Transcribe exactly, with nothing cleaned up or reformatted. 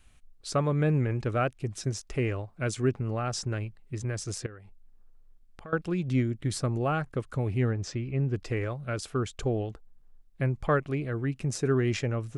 Some amendment of Atkinson's tale, as written last night, is necessary, partly due to some lack of coherency in the tale as first told, and partly a reconsideration of the